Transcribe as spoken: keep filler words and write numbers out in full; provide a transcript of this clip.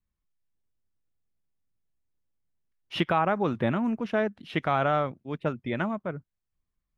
शिकारा बोलते हैं ना उनको, शायद शिकारा वो चलती है ना वहां पर।